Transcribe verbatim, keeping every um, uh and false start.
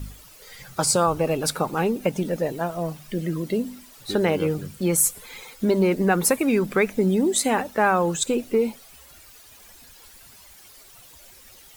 Og så hvad der ellers kommer, ikke? Adil og Daller og Dudley ikke? Sådan det er det jo. Yes. Men øh, nå, så kan vi jo break the news her. Der er jo sket det.